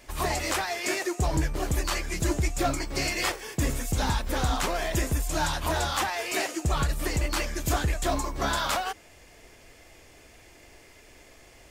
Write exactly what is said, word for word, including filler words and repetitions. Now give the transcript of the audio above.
Said it how you want it, pussy nigga, you can come and get it. This is slide time, this is slide time. Okay. Now you out of city, niggas try to come around.